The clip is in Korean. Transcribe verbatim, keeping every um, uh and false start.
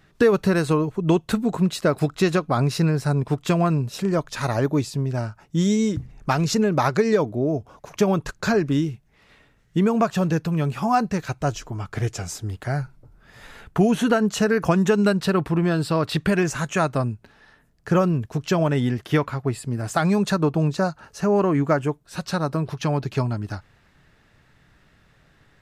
롯데호텔에서 노트북 훔치다 국제적 망신을 산 국정원 실력 잘 알고 있습니다. 이 망신을 막으려고 국정원 특활비 이명박 전 대통령 형한테 갖다 주고 막 그랬지 않습니까? 보수단체를 건전단체로 부르면서 집회를 사주하던 그런 국정원의 일 기억하고 있습니다. 쌍용차 노동자, 세월호 유가족 사찰하던 국정원도 기억납니다.